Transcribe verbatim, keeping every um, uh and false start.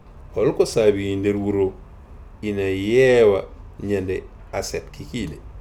holko saabi nder wuro ina yeewa ñande aset kikiɗe.